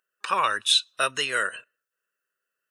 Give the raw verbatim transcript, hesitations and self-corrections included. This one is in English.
parts of the earth.